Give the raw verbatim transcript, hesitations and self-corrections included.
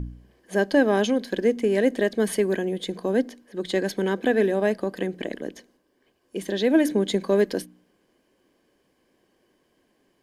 Zato je važno utvrditi je li tretman siguran i učinkovit, zbog čega smo napravili ovaj Cochrane pregled. Istraživali smo učinkovitost